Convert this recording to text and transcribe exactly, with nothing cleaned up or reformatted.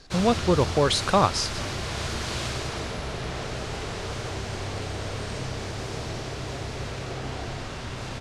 And what would a horse cost?